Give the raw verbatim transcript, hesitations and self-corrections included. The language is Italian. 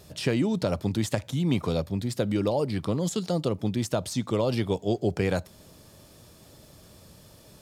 ci aiuta dal punto di vista chimico, dal punto di vista biologico, non soltanto dal punto di vista psicologico o operativo.